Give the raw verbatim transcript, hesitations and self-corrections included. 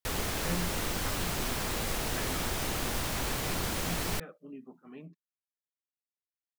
Significa univocamente